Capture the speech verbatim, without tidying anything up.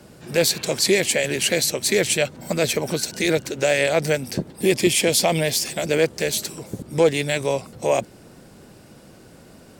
desetog siječnja ili šestog siječnja, onda ćemo konstatirati da je advent dvije tisuće osamnaeste na devetnaestu bolji nego ova